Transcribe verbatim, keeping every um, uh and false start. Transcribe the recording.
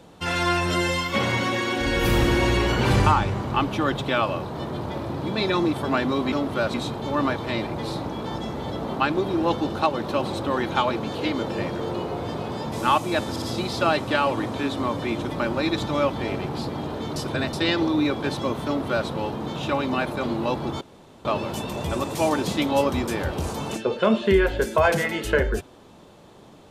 Hi, I'm George Gallo. You may know me for my movie film festivals or my paintings. My movie Local Color tells the story of how I became a painter. And I'll be at the Seaside Gallery, Pismo Beach, with my latest oil paintings at the San Luis Obispo Film Festival, showing my film Local Color. I look forward to seeing all of you there. So come see us at five eighty Cypress.